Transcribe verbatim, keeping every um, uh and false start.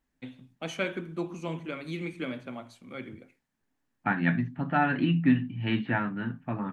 Aşağı yukarı bir dokuz on kilometre, yirmi kilometre maksimum öyle bir yer. Hani ya biz Patara ilk gün heyecanlı falan